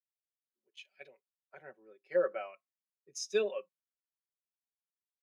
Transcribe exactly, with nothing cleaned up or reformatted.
which I don't I don't ever really care about, it's still a